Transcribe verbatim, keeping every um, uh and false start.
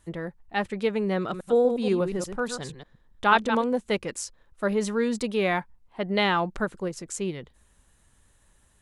after giving them a full view of his person, dodged among the thickets, for his ruse de guerre had now perfectly succeeded.